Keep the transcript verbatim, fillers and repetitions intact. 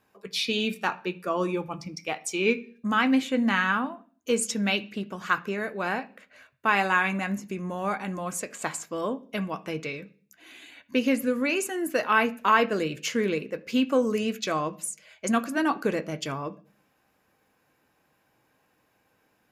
achieve that big goal you're wanting to get to. My mission now is to make people happier at work by allowing them to be more and more successful in what they do. Because the reasons that I, I believe truly that people leave jobs is not because they're not good at their job.